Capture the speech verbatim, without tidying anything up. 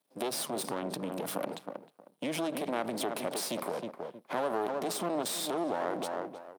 This was going to be different. Usually kidnappings are kept secret. However, this one was so large